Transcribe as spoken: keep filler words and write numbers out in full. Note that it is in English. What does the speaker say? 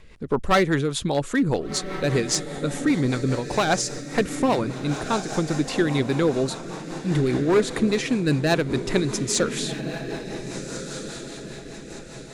The proprietors of small freeholds, that is, the freedmen of the middle class, had fallen, in consequence of the tyranny of the nobles, into a worse condition than that of the tenants and serfs.